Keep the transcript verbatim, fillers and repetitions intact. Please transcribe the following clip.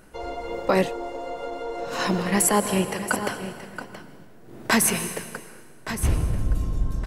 पर हमारा साथ यहीं तक का था, बस यहीं तक, बस यहीं तक।